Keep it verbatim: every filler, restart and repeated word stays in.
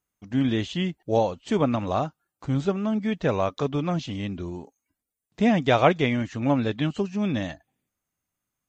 륜레시 워 쯔반남라 군섬능규 텔라 거두낭신 인도 대한 야갈 개용 중람 레딘 속중네